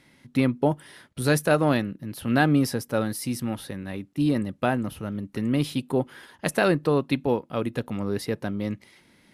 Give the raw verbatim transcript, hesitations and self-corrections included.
tiempo, pues ha estado en, en tsunamis, ha estado en sismos en Haití, en Nepal, no solamente en México, ha estado en todo tipo, ahorita como lo decía también